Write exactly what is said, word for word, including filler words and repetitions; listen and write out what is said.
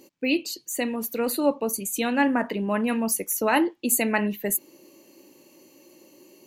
Rich se mostró su oposición al matrimonio homosexual y se manifestó.